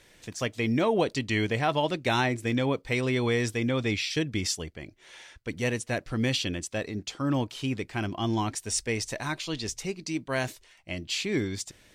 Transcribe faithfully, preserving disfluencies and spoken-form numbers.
It's like they know what to do. They have all the guides. They know what paleo is. They know they should be sleeping. But yet it's that permission. It's that internal key that kind of unlocks the space to actually just take a deep breath and choose to